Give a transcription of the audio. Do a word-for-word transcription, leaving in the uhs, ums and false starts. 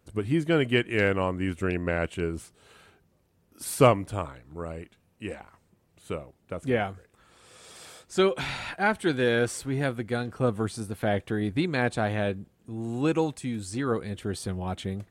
But he's going to get in on these dream matches sometime, right? Yeah. So that's yeah. Great. So after this, we have the Gun Club versus the Factory, the match I had little to zero interest in watching.